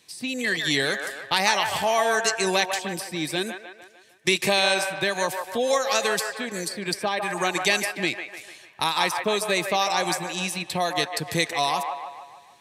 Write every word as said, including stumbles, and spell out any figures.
senior year, I had a hard election season because there were four other students who decided to run against me. Uh, I suppose they thought I was an easy target to pick off.